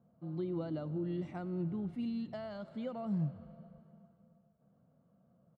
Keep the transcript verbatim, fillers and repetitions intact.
وله الحمد في الآخرة